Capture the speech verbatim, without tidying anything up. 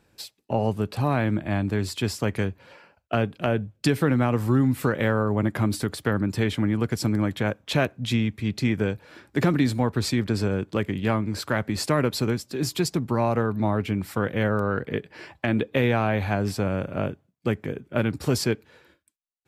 all the time, and there's just like a, a a different amount of room for error when it comes to experimentation. When you look at something like Chat, Chat G P T, the the company is more perceived as a like a young, scrappy startup, so there's it's just a broader margin for error, it, and A I has a, a like a, an implicit